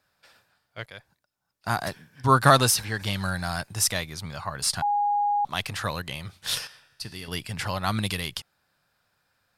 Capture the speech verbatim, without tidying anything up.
Okay. Uh, regardless if you're a gamer or not, this guy gives me the hardest time. My controller game to the Elite controller, and I'm going to get eight kills.